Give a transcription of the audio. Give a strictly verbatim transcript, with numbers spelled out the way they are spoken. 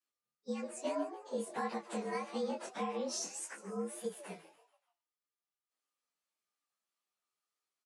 Youngsville is part of the Lafayette Parish School System.